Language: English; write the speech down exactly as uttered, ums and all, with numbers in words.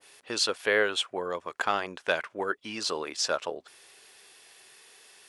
His affairs were of a kind that were easily settled.